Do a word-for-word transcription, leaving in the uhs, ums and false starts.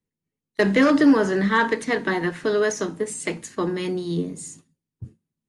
The building was inhabited by the followers of this sect for many years.